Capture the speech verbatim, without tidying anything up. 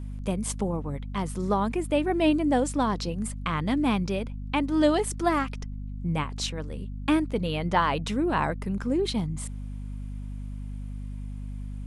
Thenceforward, as long as they remained in those lodgings, Anna mended and Louis blacked. Naturally, Anthony and I drew our conclusions.